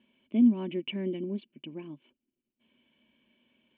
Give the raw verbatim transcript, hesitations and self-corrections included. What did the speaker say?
Then Roger turned and whispered to Ralph.